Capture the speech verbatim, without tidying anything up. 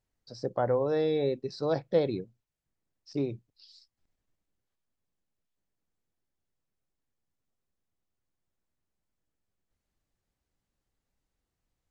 Se separó de, de Soda Stereo. Sí,